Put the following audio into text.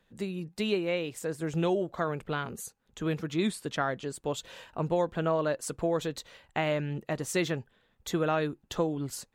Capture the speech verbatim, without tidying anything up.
The D A A says there's no current plans to introduce the charges, but An Bord Pleanála supported um, a decision to allow tolls